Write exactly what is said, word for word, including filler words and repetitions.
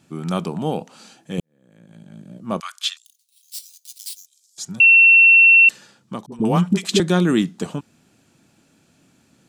なども、えー、まあバッチリですね。まあ、このワンピクチャーガレリーって本